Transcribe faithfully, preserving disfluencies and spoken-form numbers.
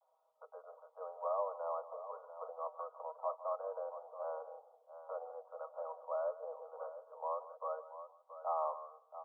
the business is doing well, and now I think we're just putting our personal touch on it and, and turning it into an Empire flag in the next few months. But um,